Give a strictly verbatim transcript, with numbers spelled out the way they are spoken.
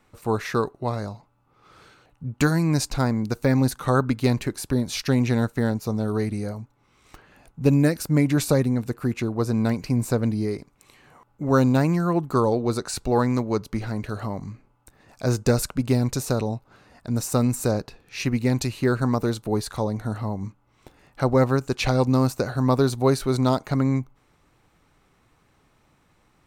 for a short while. During this time, the family's car began to experience strange interference on their radio. The next major sighting of the creature was in nineteen seventy-eight, where a nine-year-old girl was exploring the woods behind her home. As dusk began to settle and the sun set, she began to hear her mother's voice calling her home. However, the child noticed that her mother's voice was not coming